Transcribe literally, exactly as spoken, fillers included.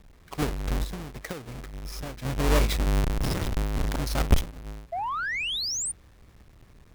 group consumer decoding, search and evaluation, system consumption.